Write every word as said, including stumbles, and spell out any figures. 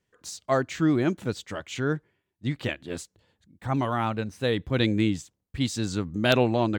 our true infrastructure. You can't just come around and say putting these pieces of metal on the